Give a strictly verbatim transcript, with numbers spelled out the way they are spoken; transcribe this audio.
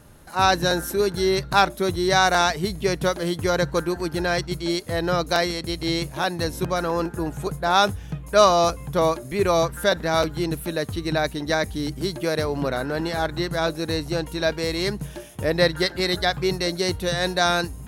agent suji artoji yara hijjoytoɓe hijjore ko duuɓi ujunnaje ɗiɗi e nogayi e ɗiɗi hande subana on ɗum fuɗɗa ɗo to bureau fedde hawjinde fila cigilaki jaaki hijjore umra nonni ardiɓe hawdu région Tillabéri e nder jeɗɗiri ƴaɓɓinde jeyto endan